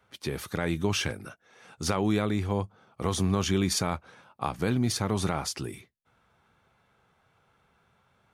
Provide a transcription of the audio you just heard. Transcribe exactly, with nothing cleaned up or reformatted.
v kraji Gošen. Zaujali ho, rozmnožili sa a veľmi sa rozrástli.